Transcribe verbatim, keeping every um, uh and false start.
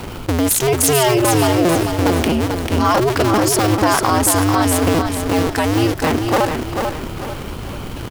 dyslexia ಇರುವ ಮಕ್ಕಳ ಬಗ್ಗೆ ಭಾವುಕಗೊಳಿಸುವಂತಹ ಆಸಕ್ತಿ ನೀವು ಕಣ್ಣೀರು ಕಂಡು